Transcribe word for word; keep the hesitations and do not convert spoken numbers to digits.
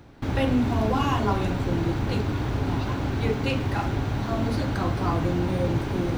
เป็นเพราะว่าเรายังคงยึดติดนะคะยึดติดกับความรู้สึกเก่าๆเดิมๆคือ